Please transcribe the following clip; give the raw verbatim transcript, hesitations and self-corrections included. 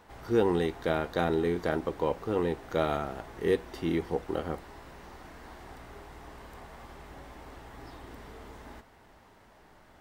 เครื่องนาฬิกาการหรือการประกอบเครื่องนาฬิกา เอส ที หก นะครับ